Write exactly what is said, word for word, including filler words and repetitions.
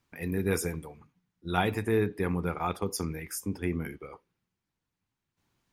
Ende der Sendung, leitete der Moderator zum nächsten Thema über.